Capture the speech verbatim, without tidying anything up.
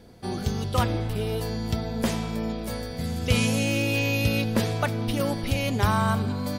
Toát khen tí bất phiêu phê nam